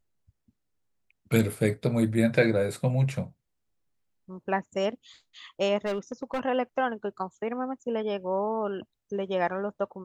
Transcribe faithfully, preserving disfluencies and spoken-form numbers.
Perfecto, muy bien, te agradezco mucho. Un placer. Eh, revise su correo electrónico y confírmeme si le llegó, le llegaron los documentos.